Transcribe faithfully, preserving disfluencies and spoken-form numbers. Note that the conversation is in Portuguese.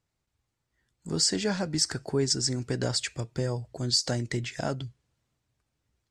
Você já rabisca coisas em um pedaço de papel quando está entediado?